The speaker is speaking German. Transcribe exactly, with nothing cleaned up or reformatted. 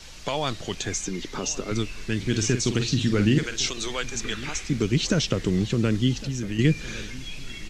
Bauernproteste nicht passte. Also wenn ich mir das jetzt so richtig überlege, wenn es schon so weit ist, mir passt die Berichterstattung nicht und dann gehe ich diese Wege,